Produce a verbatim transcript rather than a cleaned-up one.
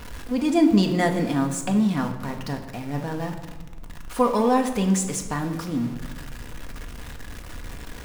We didn't need nothing else anyhow, piped up Arabella, for all our things is span clean.